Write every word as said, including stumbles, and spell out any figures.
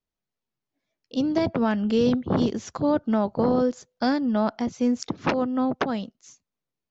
In that one game he scored no goals, earned no assists for no points.